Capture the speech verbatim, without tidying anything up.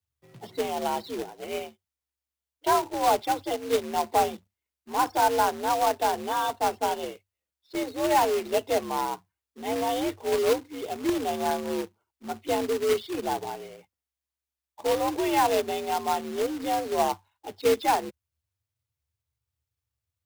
အစဉ်အလာရှိပါတယ်၁၉၆၂နောက်ပိုင်းမဆာလာနဝတနာဖာစားတဲ့စစ်ဆိုးရရဲ့လက်ထက်မှာနိုင်ငံရေးခိုလုံးပြီးအမိနိုင်ငံကိုမပြန်သူတွေရှိလာပါတယ်ခိုလုံးခွင့်ရတဲ့နိုင်ငံမှာငြိမ်းချမ်းစွာအခြေချ